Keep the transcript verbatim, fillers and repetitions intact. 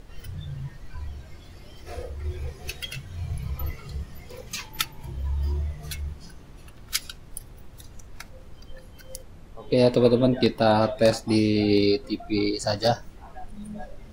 Oke ya teman-teman, kita tes di T V saja.